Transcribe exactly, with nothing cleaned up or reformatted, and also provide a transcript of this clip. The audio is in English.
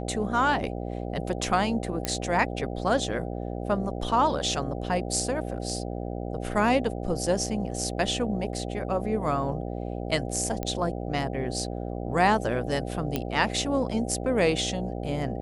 too high and for trying to extract your pleasure from the polish on the pipe's surface, the pride of possessing a special mixture of your own, and such like matters, rather than from the actual inspiration and